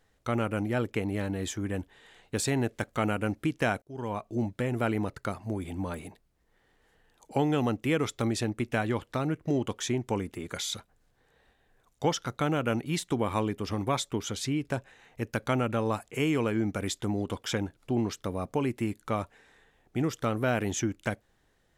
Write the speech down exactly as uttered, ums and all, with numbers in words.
Kanadan jälkeenjääneisyyden ja sen, että Kanadan pitää kuroa umpeen välimatka muihin maihin. Ongelman tiedostamisen pitää johtaa nyt muutoksiin politiikassa. Koska Kanadan istuva hallitus on vastuussa siitä, että Kanadalla ei ole ympäristömuutoksen tunnustavaa politiikkaa, minusta on väärin syyttää